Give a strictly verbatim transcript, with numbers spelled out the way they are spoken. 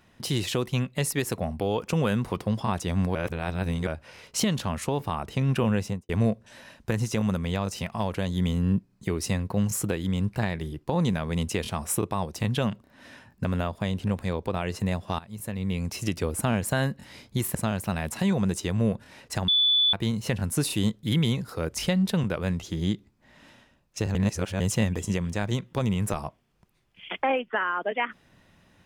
继续收听 S B S 广播中文普通话节目来了的一个现场说法听众热线节目。本期节目呢，我们邀请澳专移民有限公司的移民代理 Bonnie 呢为您介绍四八五签证。那么呢，欢迎听众朋友拨打热线电话一三零零七九九三二三一四三二三来参与我们的节目，向嘉宾现场咨询移民和签证的问题。接下来呢，有请连线本期节目嘉宾 Bonnie， 您早。哎，早，大家。